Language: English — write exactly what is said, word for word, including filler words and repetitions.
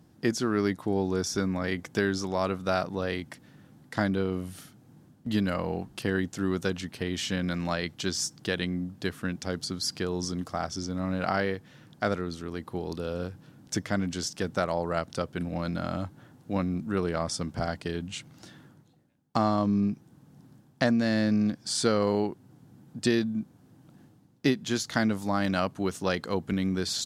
It's a really cool listen. Like, there's a lot of that, like, kind of, you know, carried through with education and, like, just getting different types of skills and classes in on it. I I thought it was really cool to to kind of just get that all wrapped up in one uh, one really awesome package. Um, and then, so did it just kind of line up with, like, opening this